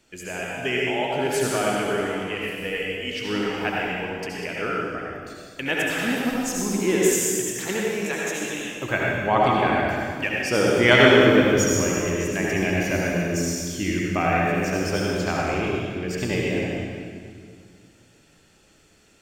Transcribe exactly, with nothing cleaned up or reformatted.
is that they all could have survived the room if they, each room had been worked together. Right. And that's kind of what this movie is. It's kind of the exact same thing. Okay, walking back. Yeah. So the other movie that this is like is nineteen ninety-seven's Cube by Vincenzo Natali, who is Canadian.